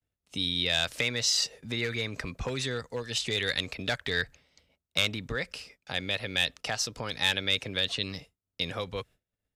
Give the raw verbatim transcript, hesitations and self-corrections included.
the uh, famous video game composer, orchestrator, and conductor, Andy Brick. I met him at Castle Point Anime Convention in Hoboken.